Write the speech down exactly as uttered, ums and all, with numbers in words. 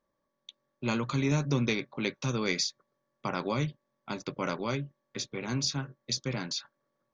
La localidad donde colectado es: Paraguay, Alto Paraguay, Esperanza, Esperanza.